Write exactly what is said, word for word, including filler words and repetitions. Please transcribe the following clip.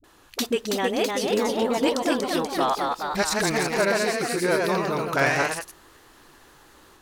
的なね、治療ができたんでしょうか。確かに新しい薬はどんどん開発